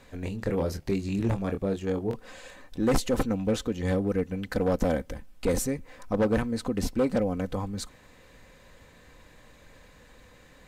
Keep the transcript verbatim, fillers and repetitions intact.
नहीं करवा सकते। यील्ड हमारे पास जो है वो लिस्ट ऑफ नंबर्स को जो है वो रिटर्न करवाता रहता है। कैसे? अब अगर हम इसको डिस्प्ले करवाना है तो हम इसको